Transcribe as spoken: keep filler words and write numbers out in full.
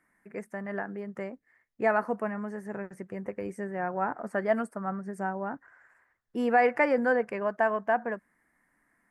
que está en el ambiente y abajo ponemos ese recipiente que dices de agua, o sea, ya nos tomamos esa agua y va a ir cayendo de que gota a gota, pero